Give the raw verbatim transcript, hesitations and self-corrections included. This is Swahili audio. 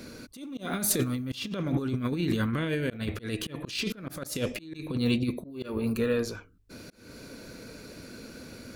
Timu ya Arsenal imeshinda magoli mawili ambayo yanaipelekea kushika nafasi ya pili kwenye ligi kuu ya Uingereza.